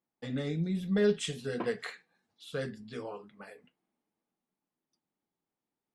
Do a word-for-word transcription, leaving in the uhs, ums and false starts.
"My name is Melchizedek," said the old man.